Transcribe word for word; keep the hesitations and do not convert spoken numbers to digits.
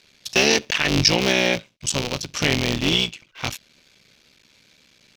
هفته پنجم مسابقات پریمیر لیگ، هفته